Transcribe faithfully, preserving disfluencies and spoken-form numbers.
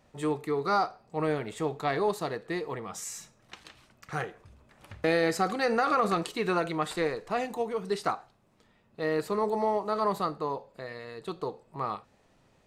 状況がこのように紹介をされております。はい。えー、昨年長野さん来ていただきまして大変好評でした。えー、その後も長野さんと、えー、ちょっとまあ